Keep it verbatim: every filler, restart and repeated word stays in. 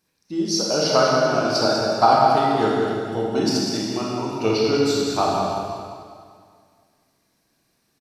Dies erscheint mir als ein tragfähiger Kompromiss, den man unterstützen kann.